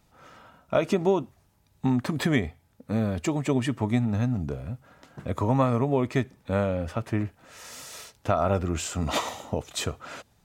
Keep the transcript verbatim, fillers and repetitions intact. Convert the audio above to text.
아, 이렇게 뭐, 음, 틈틈이, 예, 조금 조금씩 보긴 했는데, 예, 그것만으로 뭐 이렇게, 예, 사투리를 다 알아들을 수는 없죠.